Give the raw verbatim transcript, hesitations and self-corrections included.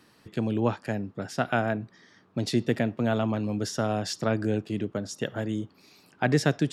Mereka meluahkan perasaan, menceritakan pengalaman membesar, struggle kehidupan setiap hari. Ada satu